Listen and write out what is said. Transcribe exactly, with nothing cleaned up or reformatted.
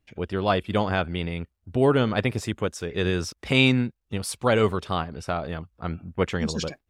with your life. You don't have meaning. Boredom, I think as he puts it, it is pain, you know, spread over time is how, you know, I'm butchering it a little bit.